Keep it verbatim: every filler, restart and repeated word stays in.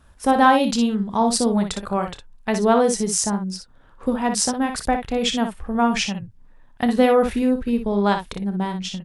Thaddaedim also went to court, as well as his sons, who had some expectation of promotion, and there were few people left in the mansion.